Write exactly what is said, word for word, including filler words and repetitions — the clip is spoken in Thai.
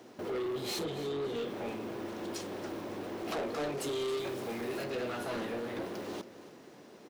ผมผมก็จริงผมไม่ได้ตั้งใจจะมาสายเลย